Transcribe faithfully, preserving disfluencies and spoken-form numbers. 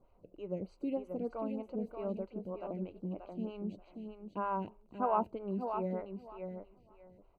either students either that are going into the field or people that are making a change, uh, how often you hear